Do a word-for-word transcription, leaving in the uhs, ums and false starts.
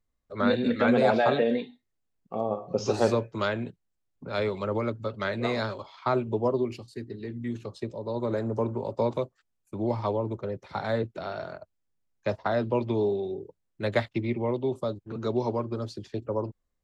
مع ن- ان مع ان نكمل هي عليها حل. تاني. اه بس حلو. بالظبط، مع ان ايوه، ما انا بقول لك ب- مع ان هي حلب برضه لشخصيه الليمبي وشخصيه قطاطا، لان برضه قطاطا في بوحه برضه كانت حققت آه، كانت حققت برضه نجاح كبير برضه، فجابوها برضه نفس الفكره برضه.